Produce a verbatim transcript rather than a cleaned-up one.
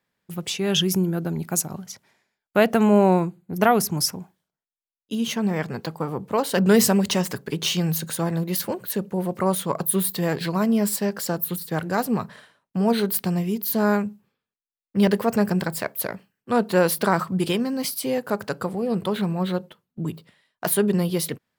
вообще жизнь медом не казалась. Поэтому здравый смысл. И еще, наверное, такой вопрос. Одной из самых частых причин сексуальных дисфункций по вопросу отсутствия желания секса, отсутствия оргазма может становиться неадекватная контрацепция. Ну, это страх беременности как таковой, он тоже может быть. Особенно если